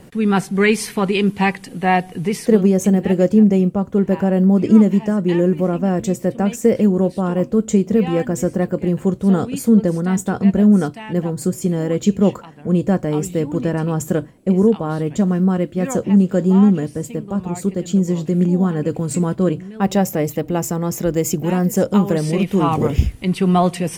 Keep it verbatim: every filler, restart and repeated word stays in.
Trebuie să ne pregătim de impactul pe care în mod inevitabil îl vor avea aceste taxe. Europa are tot ce-i trebuie ca să treacă prin furtună. Suntem în asta împreună. Ne vom susține reciproc. Unitatea este puterea noastră. Europa are cea mai mare piață unică din lume, peste patru sute cincizeci de milioane de consumatori. Aceasta este plasa noastră de siguranță în vremuri tulburi.